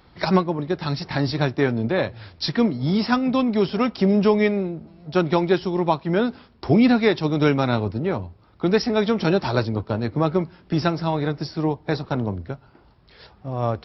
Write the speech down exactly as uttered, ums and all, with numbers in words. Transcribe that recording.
까만 거 보니까 당시 단식할 때였는데 지금 이상돈 교수를 김종인 전 경제수석으로 바뀌면 동일하게 적용될 만하거든요. 그런데 생각이 좀 전혀 달라진 것 같네요. 그만큼 비상 상황이라는 뜻으로 해석하는 겁니까? 어,